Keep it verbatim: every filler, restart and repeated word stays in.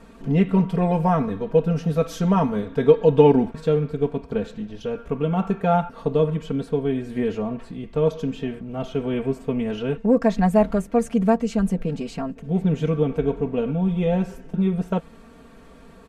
niekontrolowany, bo potem już nie zatrzymamy tego odoru. Chciałbym tego podkreślić, że problematyka hodowli przemysłowej zwierząt i to, z czym się nasze województwo mierzy. Łukasz Nazarko z Polski dwa tysiące pięćdziesiąt. Głównym źródłem tego problemu jest niewystarczający